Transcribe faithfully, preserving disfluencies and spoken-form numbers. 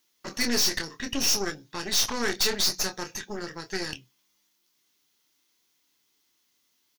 Martinezek aurkitu zuen Parisko etxebizitza partikular batean.